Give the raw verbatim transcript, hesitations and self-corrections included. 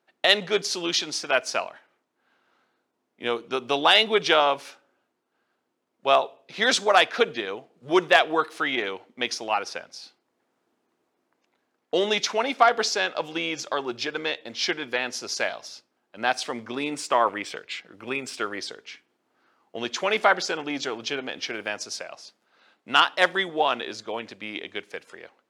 and good solutions to that seller. You know, the, the language of, well, here's what I could do. Would that work for you? Makes a lot of sense. Only twenty-five percent of leads are legitimate and should advance the sales. And that's from Gleanstar Research, or Gleanstar Research. Only twenty-five percent of leads are legitimate and should advance the sales. Not every one is going to be a good fit for you.